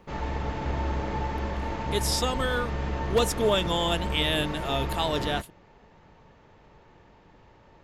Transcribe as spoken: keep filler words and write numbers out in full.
It's summer. What's going on in uh, college athletics?